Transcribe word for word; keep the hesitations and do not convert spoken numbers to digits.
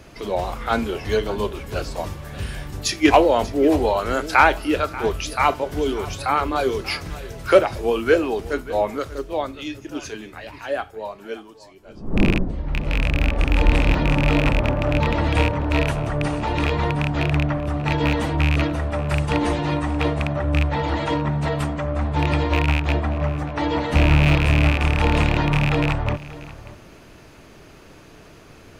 شو حندش يرجع لودش بلسان تيجي طبعا بوه أنا تعكي هتوش تعب بقويوش تعب ما يوش كرح والفيلو تقدر نقدر يدو سليم هي حياة قوان فيلو تيجي